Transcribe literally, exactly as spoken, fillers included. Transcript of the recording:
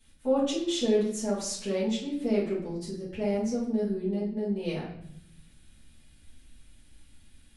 Fortune showed itself strangely favorable to the plans of Nahum and Nanea.